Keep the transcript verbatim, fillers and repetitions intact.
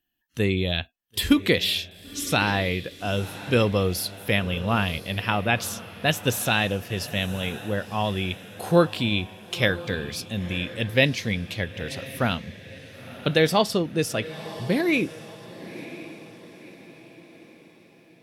the uh, Tookish side of Bilbo's family line, and how that's that's the side of his family where all the quirky characters and the adventuring characters are from. But there's also this like very